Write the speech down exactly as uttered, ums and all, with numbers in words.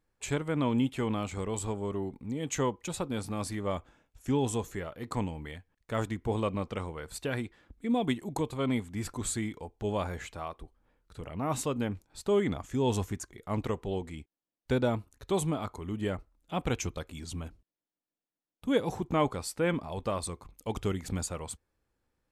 červenou niťou nášho rozhovoru niečo, čo sa dnes nazýva filozofia ekonómie. Každý pohľad na trhové vzťahy by mal byť ukotvený v diskusii o povahe štátu, ktorá následne stojí na filozofickej antropológii, teda kto sme ako ľudia a prečo takí sme. Tu je ochutnávka z tém a otázok, o ktorých sme sa rozprávali.